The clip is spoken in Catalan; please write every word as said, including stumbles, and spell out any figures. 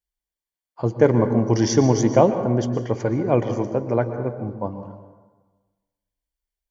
El terme composició musical també es pot referir al resultat de l'acte de compondre.